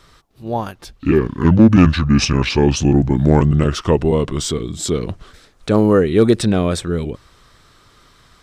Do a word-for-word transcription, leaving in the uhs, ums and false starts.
want. Yeah, and we'll be introducing ourselves a little bit more in the next couple episodes, so don't worry, you'll get to know us real well.